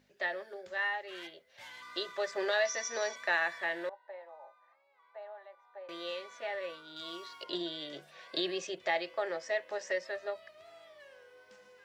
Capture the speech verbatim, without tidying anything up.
visitar un lugar y, y pues uno a veces no encaja, ¿no? Pero, pero la experiencia de ir y, y visitar y conocer, pues eso es lo que